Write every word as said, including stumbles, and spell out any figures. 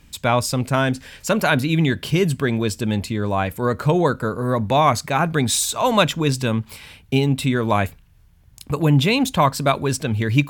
spouse sometimes. Sometimes even your kids bring wisdom into your life, or a coworker or a boss. God brings so much wisdom into your life. But when James talks about wisdom here, he